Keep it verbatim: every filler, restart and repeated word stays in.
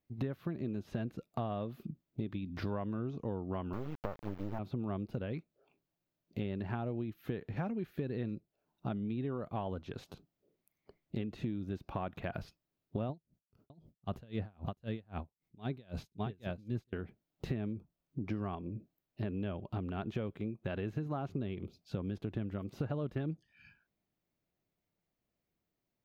different in the sense of maybe drummers or rummers, but we do have some rum today. And how do we fit, how do we fit in a meteorologist into this podcast? Well, I'll tell you how. I'll tell you how. My guest, my guest, Mister Tim Drum. And no, I'm not joking. That is his last name. So Mister Tim Drum. So hello, Tim.